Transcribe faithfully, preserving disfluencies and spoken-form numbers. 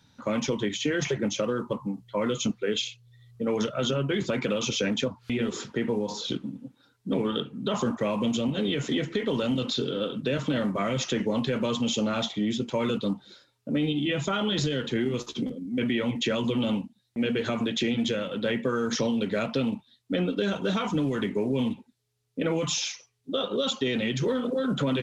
Council take seriously consider putting toilets in place. You know, as, as I do think it is essential. You have people with, you know, different problems, and then you have, you have people then that uh, definitely are embarrassed to go into a business and ask to use the toilet. And I mean, you have families there too with maybe young children and maybe having to change a, a diaper or something to get. And I mean, they they have nowhere to go. And you know, it's that, this day and age, we're we're in twenty